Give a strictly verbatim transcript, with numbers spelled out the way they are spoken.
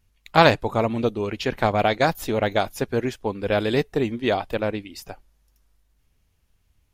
All'epoca la Mondadori cercava ragazzi o ragazze per rispondere alle lettere inviate alla rivista.